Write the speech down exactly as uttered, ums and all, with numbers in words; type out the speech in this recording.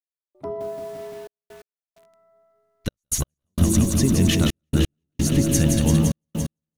Das zweitausendsiebzehn entstandene Logistikzentrum